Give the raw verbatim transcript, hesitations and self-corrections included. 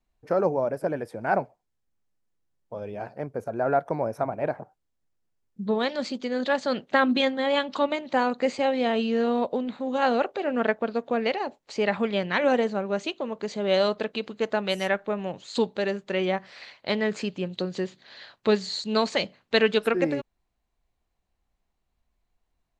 Muchos de los jugadores se le lesionaron. Podrías empezarle a hablar como de esa manera. Bueno, sí tienes razón. También me habían comentado que se había ido un jugador, pero no recuerdo cuál era, si era Julián Álvarez o algo así, como que se había ido a otro equipo y que también era como súper estrella en el City. Entonces, pues no sé, pero yo creo que Sí,